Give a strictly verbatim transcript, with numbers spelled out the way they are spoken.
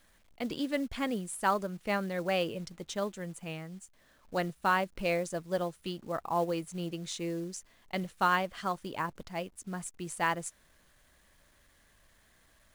and even pennies seldom found their way into the children's hands, when five pairs of little feet were always needing shoes, and five healthy appetites must be satisfied.